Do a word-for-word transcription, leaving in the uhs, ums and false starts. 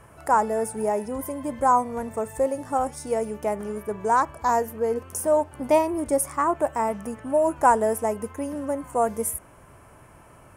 colors. We are using the brown one for filling her. Here you can use the black as well. So then you just have to add the more colors like the cream one for this